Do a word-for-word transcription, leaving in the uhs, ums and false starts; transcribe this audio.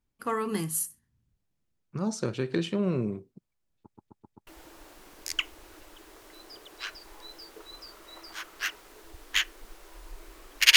Coral Mess. Nossa, eu achei que eles tinham um.